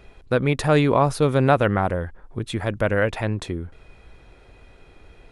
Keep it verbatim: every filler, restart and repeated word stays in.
Let me tell you also of another matter, which you had better attend to.